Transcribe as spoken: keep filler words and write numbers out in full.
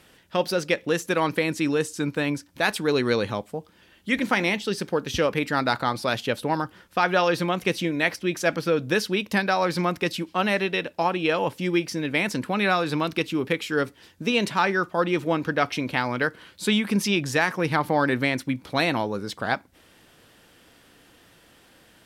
helps us get listed on fancy lists and things. That's really, really helpful. You can financially support the show at patreon.com slash Jeff Stormer. five dollars a month gets you next week's episode this week. ten dollars a month gets you unedited audio a few weeks in advance. And twenty dollars a month gets you a picture of the entire Party of One production calendar, so you can see exactly how far in advance we plan all of this crap.